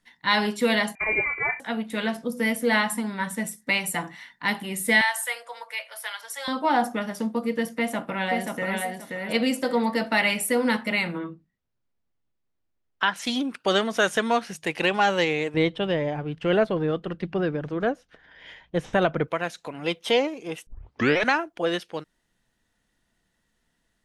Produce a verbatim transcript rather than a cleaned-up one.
Habichuelas. Habichuelas ustedes la hacen más espesa. Aquí se hacen como que, o sea, no se hacen aguadas, pero se hace un poquito espesa, pero la de Espesa, pero la de ustedes ustedes. he visto como que parece una crema. Ah, sí, podemos, hacemos este crema de, de hecho de habichuelas o de otro tipo de verduras. Esta la preparas con leche, es plena, puedes poner